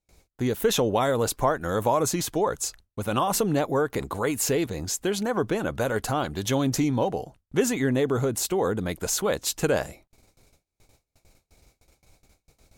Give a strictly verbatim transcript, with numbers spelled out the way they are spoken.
the official wireless partner of Odyssey Sports. With an awesome network and great savings, there's never been a better time to join T-Mobile. Visit your neighborhood store to make the switch today.